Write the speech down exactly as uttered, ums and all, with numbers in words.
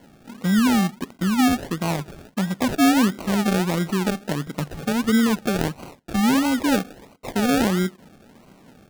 女にって言いますが、まあ、私のように海外在住だったりとか、そういう国の人は、必ず、そうは言